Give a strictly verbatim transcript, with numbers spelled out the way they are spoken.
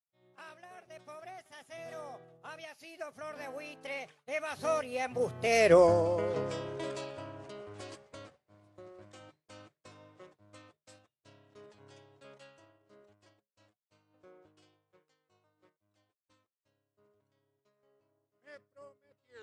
Hablar de pobreza cero había sido flor de buitre, evasor y embustero. Me prometí